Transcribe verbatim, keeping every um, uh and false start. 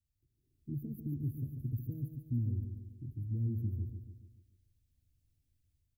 The first one is set to the first mode, which is wave mode.